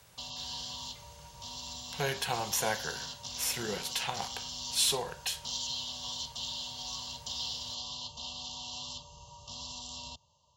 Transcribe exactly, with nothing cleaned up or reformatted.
Play Tom Thacker through a top sort.